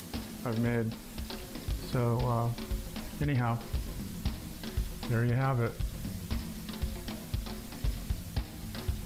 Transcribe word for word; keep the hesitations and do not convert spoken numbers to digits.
I've made. So uh, anyhow, there you have it.